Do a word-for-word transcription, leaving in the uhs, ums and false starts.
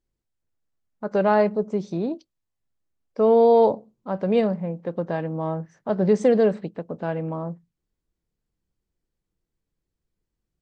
あと、ライプツィヒと、あと、ミュンヘン行ったことあります。あと、デュッセルドルフ行ったことあります。